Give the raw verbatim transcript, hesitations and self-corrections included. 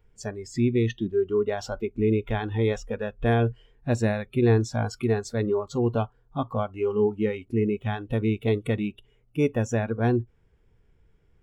Debreceni Szív- és Tüdőgyógyászati Klinikán helyezkedett el ezerkilencszázkilencvennyolc óta a kardiológiai klinikán tevékenykedik. kétezerben